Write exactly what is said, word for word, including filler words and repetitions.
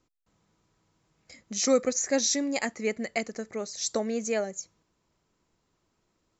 джой просто скажи мне ответ на этот вопрос что мне делать